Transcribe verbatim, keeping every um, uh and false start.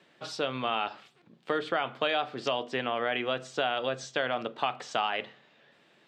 Some uh, first round playoff results in already. Let's uh, let's start on the puck side.